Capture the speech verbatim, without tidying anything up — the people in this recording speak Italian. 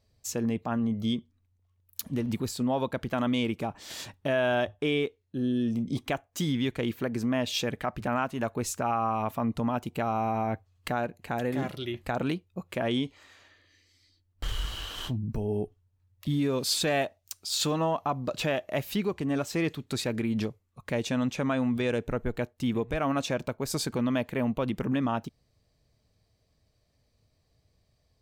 nei panni di, de, di questo nuovo Capitan America, eh, e l, i cattivi, ok, i Flag Smasher capitanati da questa fantomatica Car- Carly. Carly Carly, ok. Pff, boh, io se sono ab- cioè è figo che nella serie tutto sia grigio, ok, cioè non c'è mai un vero e proprio cattivo, però a una certa questo secondo me crea un po' di problematica.